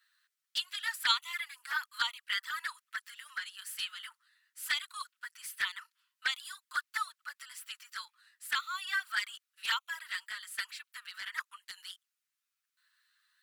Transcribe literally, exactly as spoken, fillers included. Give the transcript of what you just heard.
ఇందులో సాధారణంగా వారి ప్రధాన ఉత్పత్తులు మరియు సేవలు, సరుకు ఉత్పత్తి స్థానం మరియు కొత్త ఉత్పత్తుల స్థితితో సహాయ వారి వ్యాపార రంగాల సంక్షిప్త వివరణ ఉంటుంది.